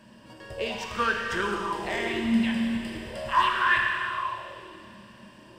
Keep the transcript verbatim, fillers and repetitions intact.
It's good to end.